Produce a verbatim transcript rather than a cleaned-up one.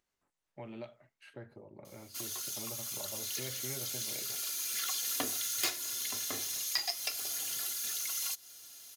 ولا لا مش فاكر والله، انا نسيت انا دخلت في بعضها، بس هي الشريرة داخلها ايه.